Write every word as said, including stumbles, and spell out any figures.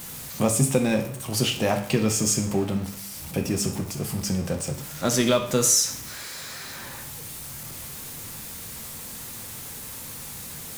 Was ist deine große Stärke, dass das Symbol dann bei dir so gut funktioniert derzeit? Also ich glaube, dass